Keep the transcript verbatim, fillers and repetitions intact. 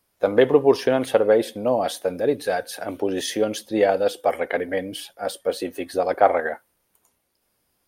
També proporcionen serveis no estandarditzats en posicions triades per requeriments específics de la càrrega.